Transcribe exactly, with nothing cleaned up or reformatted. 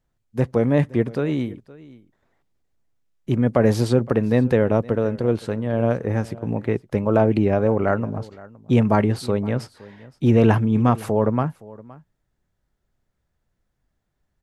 Después me despierto y, y me parece sorprendente, ¿verdad? Pero dentro del sueño era, es así como que tengo la habilidad de volar nomás. Y en varios sueños y de la misma forma